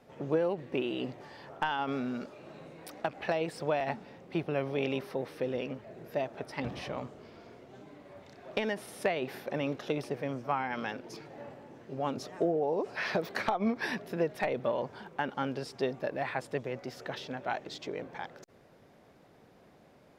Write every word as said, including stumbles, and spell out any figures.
will be um, a place where people are really fulfilling their potential in a safe and inclusive environment, once all have come to the table and understood that there has to be a discussion about its true impact.